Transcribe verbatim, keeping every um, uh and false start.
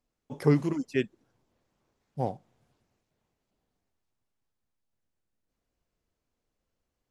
결국은 이제 어,